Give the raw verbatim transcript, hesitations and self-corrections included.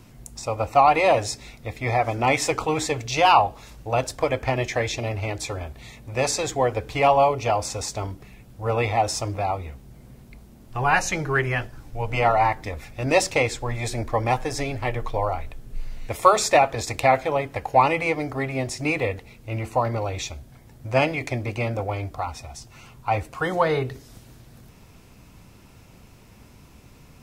So the thought is, if you have a nice occlusive gel, let's put a penetration enhancer in. This is where the P L O gel system really has some value. The last ingredient will be our active. In this case, we're using promethazine hydrochloride. The first step is to calculate the quantity of ingredients needed in your formulation. Then you can begin the weighing process. I've pre-weighed